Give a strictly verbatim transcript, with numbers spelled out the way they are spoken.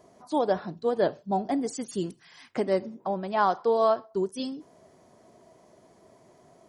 做的很多的蒙恩的事情，可能我们要多读经，